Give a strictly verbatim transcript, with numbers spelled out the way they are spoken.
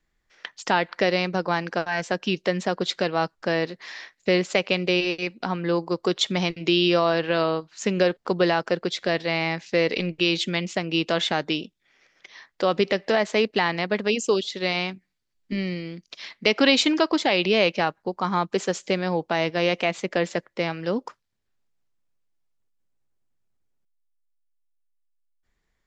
Start करें भगवान का ऐसा कीर्तन सा कुछ करवा कर। फिर सेकेंड डे हम लोग कुछ मेहंदी और सिंगर को बुलाकर कुछ कर रहे हैं, फिर एंगेजमेंट, संगीत और शादी। तो अभी तक तो ऐसा ही प्लान है, बट वही सोच रहे हैं। हम्म। डेकोरेशन का कुछ आइडिया है क्या आपको, कहाँ पे सस्ते में हो पाएगा या कैसे कर सकते हैं हम लोग?